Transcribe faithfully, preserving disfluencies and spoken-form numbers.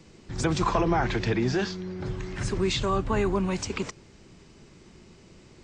Is that what you call a martyr, Teddy, is it? So we should all buy a one-way ticket